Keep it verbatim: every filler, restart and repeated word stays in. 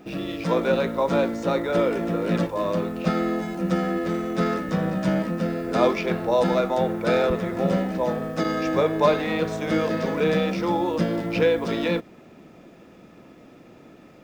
Si je reverrai quand même sa gueule de l'époque, là où j'ai pas vraiment perdu mon temps, je peux pas dire sur tous les jours j'ai brillé.